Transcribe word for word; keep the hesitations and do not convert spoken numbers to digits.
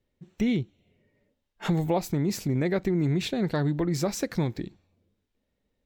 ty a vo vlastnej mysli negatívnych myšlienkach by boli zaseknutí.